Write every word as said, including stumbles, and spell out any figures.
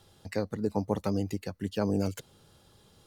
anche per dei comportamenti che applichiamo in altri